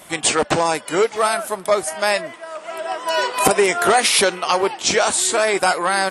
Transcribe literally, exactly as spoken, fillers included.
To reply, good round from both men for the aggression. I would just say that round